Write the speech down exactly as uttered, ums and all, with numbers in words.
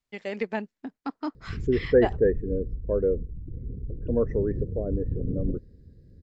غالبا. To the space لا. station as part of commercial resupply mission number